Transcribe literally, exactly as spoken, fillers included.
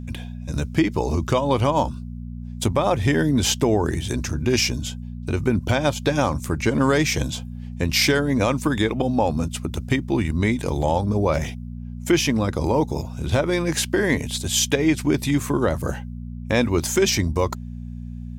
and the people who call it home. It's about hearing the stories and traditions that have been passed down for generations and sharing unforgettable moments with the people you meet along the way. Fishing like a local is having an experience that stays with you forever. And with FishingBook,